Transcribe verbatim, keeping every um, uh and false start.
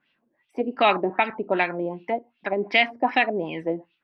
Si ricorda particolarmente Francesca Farnese.